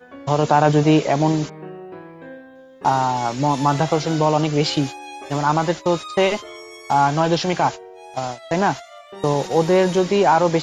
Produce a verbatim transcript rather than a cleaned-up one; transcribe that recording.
ধরো তারা যদি এমন আহ মাধ্যাকর্ষণ বল অনেক বেশি, যেমন আমাদের তো হচ্ছে আহ নয় দশমিক আট, তাই না? তো ওদের যদি আরো বেশি